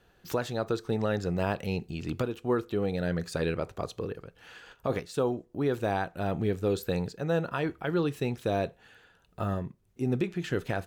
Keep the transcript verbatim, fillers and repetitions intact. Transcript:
Fleshing out those clean lines, and that ain't easy, but it's worth doing, and I'm excited about the possibility of it. Okay, so we have that. Um, we have those things. And then I, I really think that um, in the big picture of Catholic